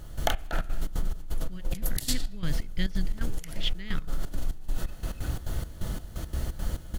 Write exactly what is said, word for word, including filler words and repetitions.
Whatever it was, it doesn't help much now.